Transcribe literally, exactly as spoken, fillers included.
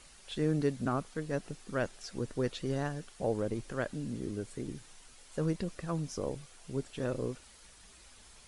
June did not forget the threats with which he had already threatened Ulysses, so he took counsel with Jove.